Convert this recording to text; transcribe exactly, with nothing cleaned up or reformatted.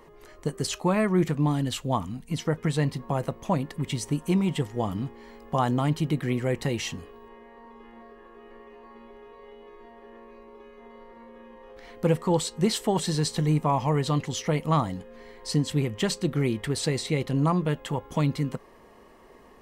that the square root of minus one is represented by the point which is the image of one by a ninety degree rotation. But of course this forces us to leave our horizontal straight line, since we have just agreed to associate a number to a point in the